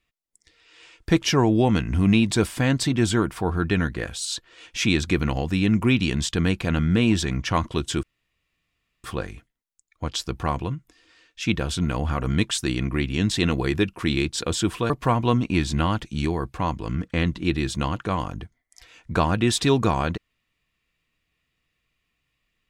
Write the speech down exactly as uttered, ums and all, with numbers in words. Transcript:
Picture a woman who needs a fancy dessert for her dinner guests. She is given all the ingredients to make an amazing chocolate soufflé. What's the problem? She doesn't know how to mix the ingredients in a way that creates a soufflé. Your problem is not your problem, and it is not God. God is still God,